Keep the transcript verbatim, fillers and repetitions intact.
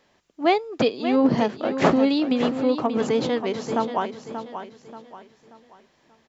When did you have a truly meaningful conversation with someone?